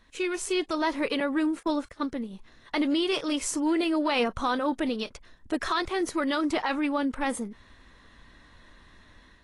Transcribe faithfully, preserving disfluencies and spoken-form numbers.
She received the letter in a room full of company, and immediately swooning away upon opening it, the contents were known to everyone present.